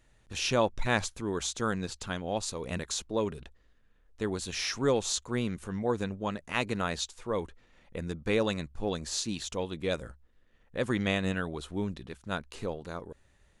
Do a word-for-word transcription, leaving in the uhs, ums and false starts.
The shell passed through her stern this time also and exploded. There was a shrill scream from more than one agonized throat, and the bailing and pulling ceased altogether. Every man in her was wounded, if not killed outright.